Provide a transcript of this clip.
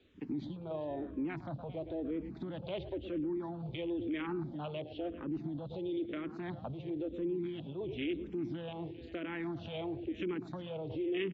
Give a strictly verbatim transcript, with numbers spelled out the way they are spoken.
Myślimy o miastach powiatowych, które też potrzebują wielu zmian na lepsze, abyśmy docenili pracę, abyśmy docenili ludzi, którzy starają się utrzymać swoje rodziny.